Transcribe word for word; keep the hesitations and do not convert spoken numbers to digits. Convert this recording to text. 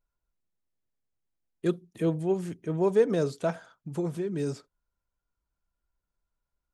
Eu, eu vou, eu vou ver mesmo, tá? Vou ver mesmo.